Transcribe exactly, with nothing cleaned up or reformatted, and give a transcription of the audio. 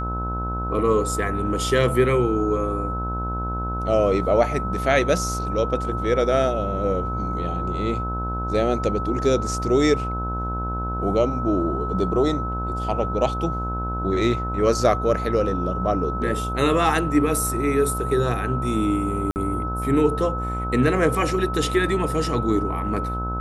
خلاص يعني نمشيها فيرا و اه، يبقى واحد دفاعي بس اللي هو باتريك فيرا ده، آه، يعني ايه، زي ما انت بتقول كده ديستروير، وجنبه دي بروين يتحرك براحته، وايه يوزع كور حلوه للاربعه اللي قدام. ماشي. انا بقى عندي بس ايه يا اسطى كده، عندي في نقطة ان انا ما ينفعش اقول التشكيلة دي وما فيهاش اجويرو عامة.